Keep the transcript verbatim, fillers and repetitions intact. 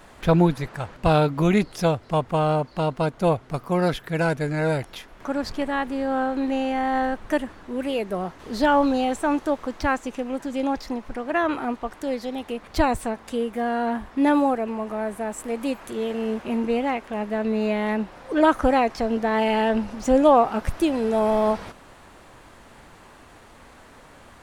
C'è musica, pa Gorizzo, pa pa pa pa to, pa Koroške radio ne več. Koroški radio mi je kar v redu. Žal mi je samo to, kot včasih je bilo tudi nočni program, ampak to je že nekaj časa, ki ga ne moremo ga zaslediti in, in bi rekla, da mi je, lahko rečem, da je zelo aktivno